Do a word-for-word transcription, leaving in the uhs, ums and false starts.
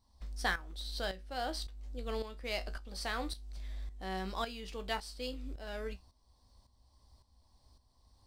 sounds. So first, you're going to want to create a couple of sounds. Um, I used Audacity. Uh, really